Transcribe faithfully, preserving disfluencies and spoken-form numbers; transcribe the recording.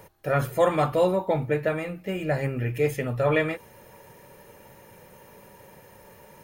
transforma todo completamente y las enriquece notablemente